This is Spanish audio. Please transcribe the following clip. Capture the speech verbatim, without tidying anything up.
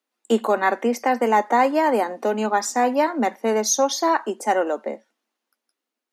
y con artistas de la talla de Antonio Gasalla, Mercedes Sosa y Charo López.